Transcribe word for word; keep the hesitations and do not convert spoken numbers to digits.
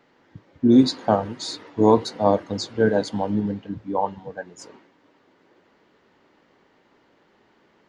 Louis Kahns' works are considered as monumental beyond modernism.